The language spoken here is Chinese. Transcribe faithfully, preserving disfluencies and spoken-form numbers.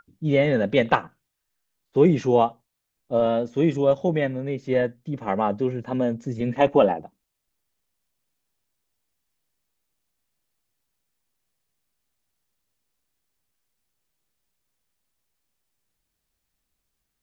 一点点的变大。所以说，呃，所以说后面的那些地盘儿嘛，都是他们自行开阔来的。